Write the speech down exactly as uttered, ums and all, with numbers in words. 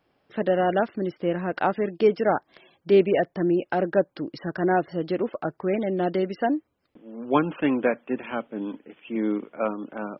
federaalaaf ministeera haqaaf ergee jira. Deebii attamii argattu isa kanaaf isa jedhuuf Akkuen ennaa deebisan. One thing that did happen, if you um, uh,